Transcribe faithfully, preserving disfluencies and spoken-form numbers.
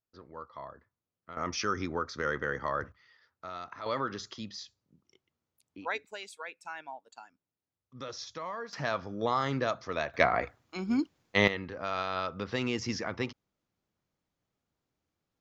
doesn't work hard. I'm sure he works very, very hard. Uh, however, just keeps... Right place, right time, all the time. The stars have lined up for that guy. Mm-hmm. And uh, the thing is, he's I think